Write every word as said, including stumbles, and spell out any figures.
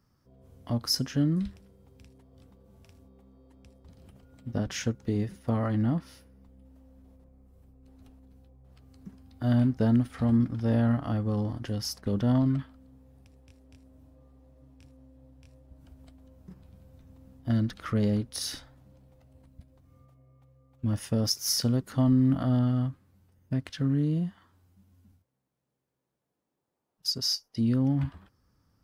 oxygen. That should be far enough. And then from there I will just go down and create my first silicon uh, factory. This is steel.